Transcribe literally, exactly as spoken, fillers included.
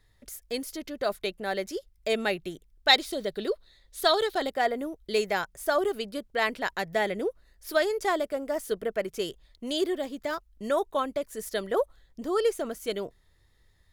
Massachusetts institute of technology, MIT, పరిశోధకులు సౌర ఫలకాలను లేదా సౌర విద్యుత్ ప్లాంట్ల అద్దాలను స్వయంచాలకంగా శుభ్రపరిచే నీరు రహిత, నో కాంటాక్ట్ సిస్టమ్లో ధూళి సమస్యను